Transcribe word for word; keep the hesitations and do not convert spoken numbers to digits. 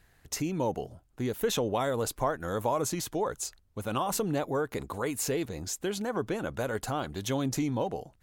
T-Mobile, the official wireless partner of Odyssey Sports. With an awesome network and great savings, there's never been a better time to join T-Mobile.